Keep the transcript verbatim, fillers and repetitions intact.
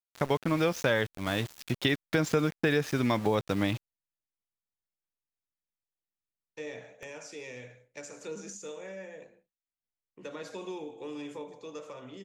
acabou que não deu certo, mas fiquei pensando que teria sido uma boa também. É, é assim, é, essa transição é... Ainda mais quando, quando envolve toda a família,